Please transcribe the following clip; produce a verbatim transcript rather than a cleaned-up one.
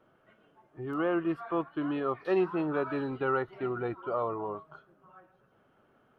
He rarely spoke to me of anything that didn't directly relate to our work.